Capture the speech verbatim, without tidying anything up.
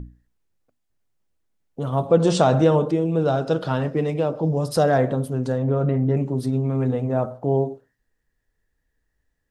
यहाँ पर जो शादियाँ होती हैं उनमें ज़्यादातर खाने पीने के आपको बहुत सारे आइटम्स मिल जाएंगे, और इंडियन कुजीन में मिलेंगे आपको।